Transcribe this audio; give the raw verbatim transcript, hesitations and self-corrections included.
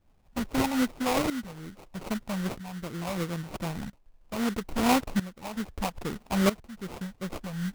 Performing his flying duties was something which none but lawyers understand. They had deprived him of all his property, and left him to sink or swim